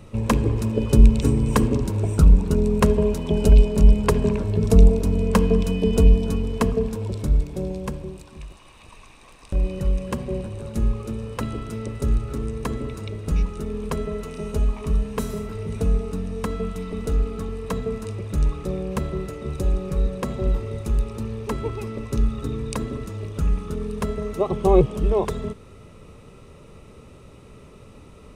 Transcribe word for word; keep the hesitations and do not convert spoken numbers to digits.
Not high, not.